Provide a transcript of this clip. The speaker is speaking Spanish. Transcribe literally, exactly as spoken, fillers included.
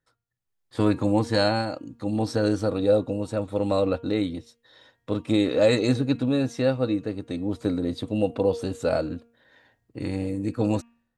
sobre cómo se ha, cómo se ha desarrollado, cómo se han formado las leyes. Porque eh, eso que tú me decías ahorita, que te gusta el derecho como procesal, eh, de cómo